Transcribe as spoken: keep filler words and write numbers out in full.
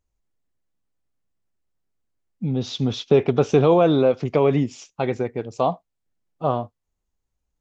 مش مش فاكر، بس اللي هو ال- في الكواليس حاجة زي كده، صح؟ اه.